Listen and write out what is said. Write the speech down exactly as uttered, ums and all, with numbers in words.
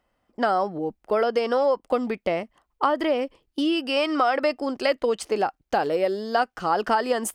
ನಾ ಒಪ್ಕೊಳೋದೇನೋ ಒಪ್ಕೊಂಡ್ಬಿಟ್ಟೆ, ಆದ್ರೆ ಈಗೇನ್ ಮಾಡ್ಬೇಕೂಂತ್ಲೇ ತೋಚ್ತಿಲ್ಲ, ತಲೆಯೆಲ್ಲ ಖಾಲಿ ಖಾಲಿ ಅನ್ಸ್ತಿದೆ.